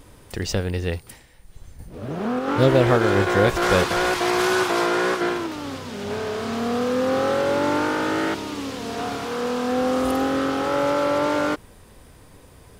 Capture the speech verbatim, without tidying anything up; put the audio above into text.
three seven is a little bit harder to drift, but